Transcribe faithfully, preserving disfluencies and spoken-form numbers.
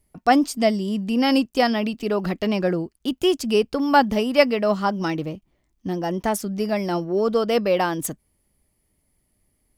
ಪ್ರಪಂಚ್ದಲ್ಲಿ ದಿನನಿತ್ಯ ನಡೀತಿರೋ ಘಟನೆಗಳು ಇತ್ತೀಚ್ಗೆ ತುಂಬಾ ಧೈರ್ಯಗೆಡೋ ಹಾಗ್ ಮಾಡಿವೆ. ನಂಗ್ ಅಂಥ ಸುದ್ದಿಗಳ್ನ ಓದೋದೇ ಬೇಡ ಅನ್ಸತ್ತೆ.